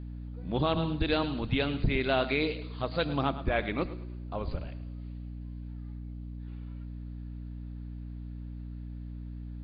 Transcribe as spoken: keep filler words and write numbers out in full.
मुहानंदिराम मुदियांसेलागे हसन महत्यागिनुत अवसर आहे.